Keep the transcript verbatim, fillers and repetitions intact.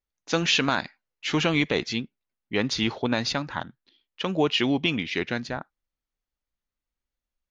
曾世迈，出生于北京，原籍湖南湘潭，中国植物病理学专家。